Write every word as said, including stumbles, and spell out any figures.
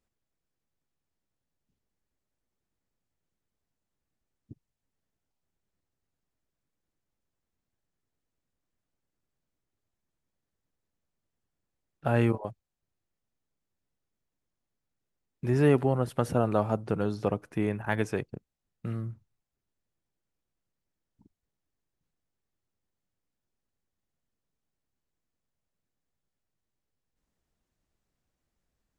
ايوه، دي زي بونص مثلا لو حد نقص درجتين حاجة زي كده. امم.